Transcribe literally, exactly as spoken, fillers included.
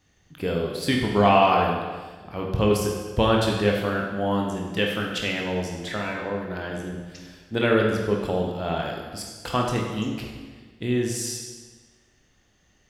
go super broad, and I would post a bunch of different ones in different channels and try and organize. And then I read this book called uh, Content Incorporated. Is